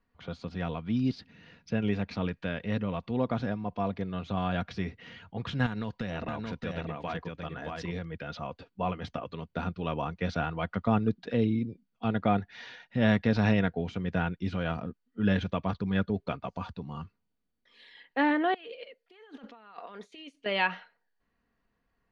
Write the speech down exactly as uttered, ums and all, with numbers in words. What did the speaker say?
siellä viisi. Sen lisäksi olitte ehdolla Tulokas Emma-palkinnon saajaksi. Onko nämä noteeraukset jotenkin vaikuttaneet vaikut... siihen, miten sä oot valmistautunut tähän tulevaan kesään, vaikkakaan nyt ei ainakaan kesä-heinäkuussa mitään isoja yleisötapahtumia tukkaan tapahtumaan? Ää, no tietyllä tapaa on siistejä